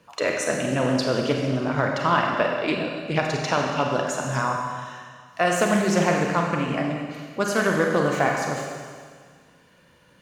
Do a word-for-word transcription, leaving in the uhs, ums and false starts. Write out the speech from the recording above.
optics. I mean, no one's really giving them a hard time, but you know, you have to tell the public somehow. As someone who's the head of the company, I mean, what sort of ripple effects or